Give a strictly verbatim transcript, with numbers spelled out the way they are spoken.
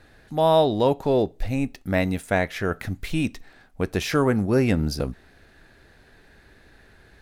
Small local paint manufacturer compete with the Sherwin-Williams of